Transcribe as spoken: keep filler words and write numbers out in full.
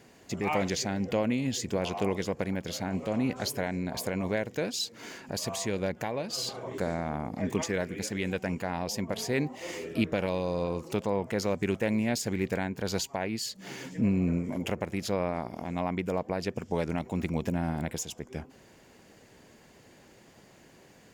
Principi de Calonge Sant Antoni, situades a tot el que és el perímetre Sant Antoni, estaran, estaran obertes, a excepció de cales, que hem considerat que s'havien de tancar al cent per cent, i per el, tot el que és la pirotècnia s'habilitaran tres espais mm, repartits a, en l'àmbit de la platja per poder donar contingut en, a, en aquest aspecte.